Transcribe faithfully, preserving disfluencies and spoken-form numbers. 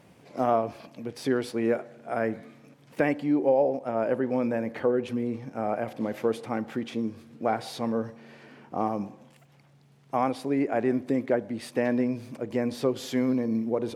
Uh, but seriously, I thank you all, uh, everyone that encouraged me uh, after my first time preaching last summer. Um, honestly, I didn't think I'd be standing again so soon in what is